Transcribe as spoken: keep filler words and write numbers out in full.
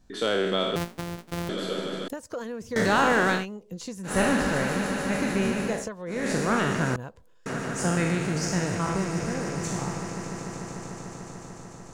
excited about it. That's cool. I know with your daughter running, and she's in seventh grade. That could be, you've got several years of running coming up. So maybe you can just kind of hop in with her.